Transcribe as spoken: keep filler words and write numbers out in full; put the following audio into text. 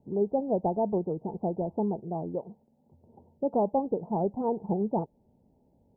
美珍為大家報道詳細嘅新聞內容。一個邦迪海灘恐襲，